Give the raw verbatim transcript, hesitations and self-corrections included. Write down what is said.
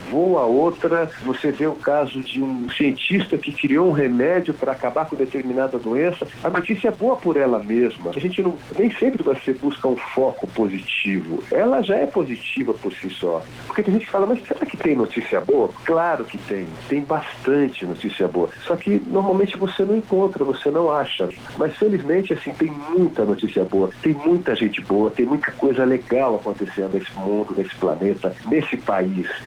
ou a outra, você vê o caso de um cientista que criou um remédio para acabar com determinada doença. A notícia é boa por ela mesma. A gente não, nem sempre você busca um foco positivo. Ela já é positiva por si só. Porque tem gente que fala, mas será que tem notícia boa? Claro que tem. Tem bastante notícia boa. Só que normalmente você não encontra, você não acha. Mas felizmente, assim, tem muita notícia boa. Tem muita gente boa, tem muita coisa legal acontecendo nesse mundo, nesse planeta, nesse país.